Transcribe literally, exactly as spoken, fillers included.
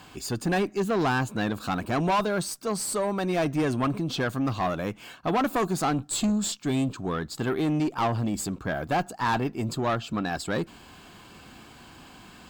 So tonight is the last night of Hanukkah, and while there are still so many ideas one can share from the holiday, I want to focus on two strange words that are in the Al Hanisim prayer. That's added into our Shemona Esrei.